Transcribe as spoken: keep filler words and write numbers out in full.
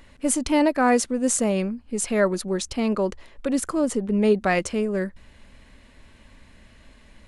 His satanic eyes were the same, his hair was worse tangled, but his clothes had been made by a tailor.